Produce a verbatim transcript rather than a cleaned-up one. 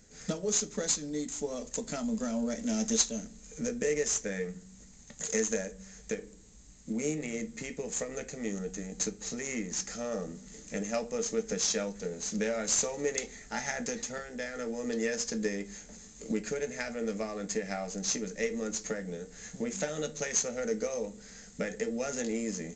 Now, what's the pressing need for, for Common Ground right now at this time? The biggest thing is that, that we need people from the community to please come and help us with the shelters. There are so many. I had to turn down a woman yesterday. We couldn't have her in the volunteer house, and she was eight months pregnant. We found a place for her to go, but it wasn't easy.